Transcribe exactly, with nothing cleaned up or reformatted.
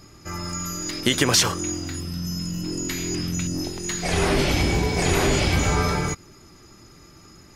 行きましょう。